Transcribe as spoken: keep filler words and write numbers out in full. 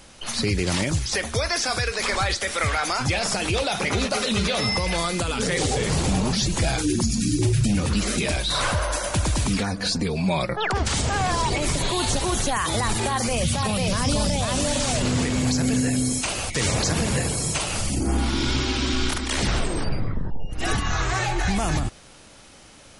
Sí, dígame. ¿Se puede saber de qué va este programa? Ya salió la pregunta del millón. ¿Cómo anda la gente? Música, noticias, gags de humor. Escucha, escucha, las tardes, tardes con Mario Rey. Te lo vas a perder. Te lo vas a perder. Mamá.